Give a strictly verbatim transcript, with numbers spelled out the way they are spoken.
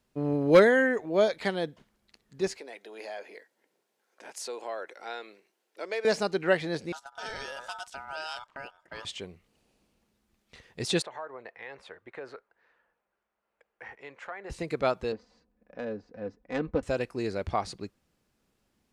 Where, what kind of disconnect do we have here? That's so hard. Um, or maybe that's not the direction this needs. Question. It's just a hard one to answer because in trying to think about this as as empathetically as I possibly